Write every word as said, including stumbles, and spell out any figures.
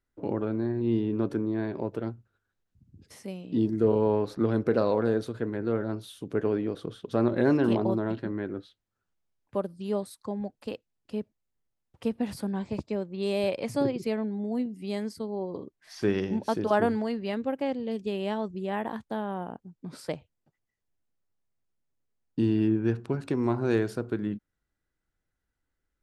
órdenes y no tenía otra. Y Sí, los, los emperadores de esos gemelos eran súper odiosos. O sea, no, eran qué hermanos, no eran odio. gemelos. Por Dios, como que, qué, qué personajes que odié. Esos hicieron muy bien su, Sí, mu- sí, actuaron sí. muy bien porque les llegué a odiar hasta, no sé. Y después, ¿qué más de esa película?